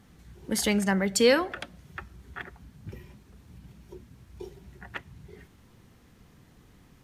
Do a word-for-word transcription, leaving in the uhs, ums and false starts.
with strings number two,